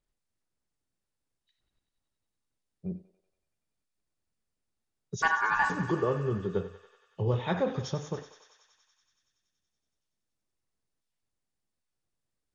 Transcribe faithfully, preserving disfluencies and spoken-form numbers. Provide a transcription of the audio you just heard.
بس حسب الجول ارنولد ده، هو الحكم كان صفر؟